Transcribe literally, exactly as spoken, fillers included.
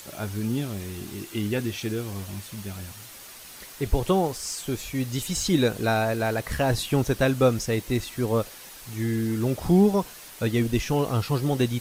à venir, et il y a des chefs-d'œuvre ensuite derrière. Et pourtant, ce fut difficile, la, la, la création de cet album. Ça a été sur euh, du long cours, il euh, y a eu des ch- un changement d'éditeur